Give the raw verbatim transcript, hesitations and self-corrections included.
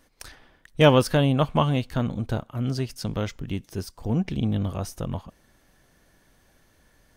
Ja, was kann ich noch machen? Ich kann unter Ansicht zum Beispiel die, das Grundlinienraster noch